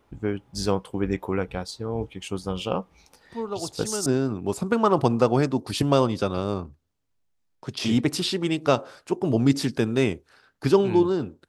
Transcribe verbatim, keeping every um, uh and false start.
il veut, disons, trouver des colocations ou quelque chose dans le genre. 라고 Je sais pas si... 치면은 뭐 삼백만 원 번다고 해도 구십만 원이잖아. 그치. 이백칠십이니까 조금 못 미칠 텐데 그 Hmm. 정도는